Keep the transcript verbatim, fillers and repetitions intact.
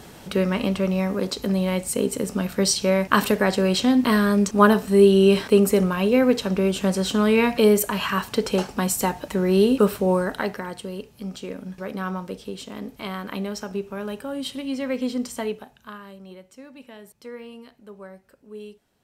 doing my intern year, which in the United States is my first year after graduation. And one of the things in my year, which I'm doing transitional year, is I have to take my step three before I graduate in June. Right now I'm on vacation, and I know some people are like, oh, you shouldn't use your vacation to study, but I needed to because during the work week